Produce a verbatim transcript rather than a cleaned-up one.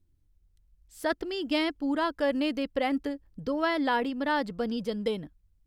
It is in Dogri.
सतमीं गैं पूरा करने दे परैंत्त दोऐ लाड़ी मर्‌हाज बनी जंदे न।